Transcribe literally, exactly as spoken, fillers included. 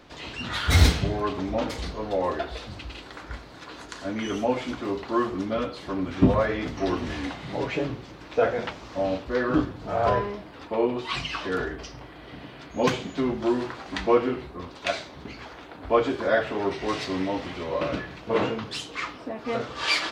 for the month of August. I need a motion to approve the minutes from the July eighth board meeting. Motion. Second. All in favor? Aye. Opposed? Carried. Motion to approve the budget of budget to actual reports for the month of July. Motion. Second.